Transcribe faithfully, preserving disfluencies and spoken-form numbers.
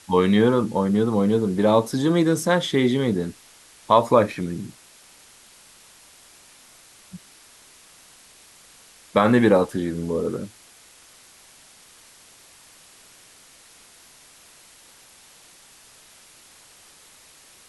Oynuyorum, oynuyordum, oynuyordum. bir nokta altıcı mıydın sen, şeyci miydin? Half-Life'cı mıydın? Ben de bir nokta altıcıydım bu arada.